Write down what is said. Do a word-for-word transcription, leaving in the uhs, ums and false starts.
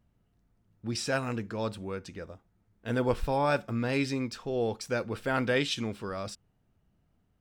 we sat under God's word together. And there were five amazing talks that were foundational for us.